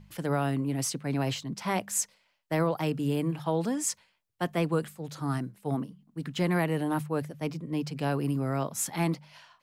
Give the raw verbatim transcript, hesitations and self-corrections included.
for their own, you know, superannuation and tax. They're all A B N holders, but they worked full-time for me. We generated enough work that they didn't need to go anywhere else. And